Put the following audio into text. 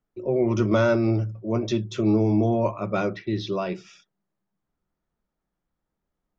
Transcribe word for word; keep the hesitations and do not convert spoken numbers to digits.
The old man wanted to know more about his life.